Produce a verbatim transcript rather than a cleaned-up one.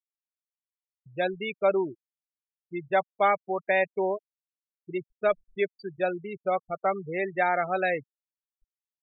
जल्दी करू, चिज़्ज़पा potato crisps chips जल्दीसँ खतम भेल जा रहल अछि।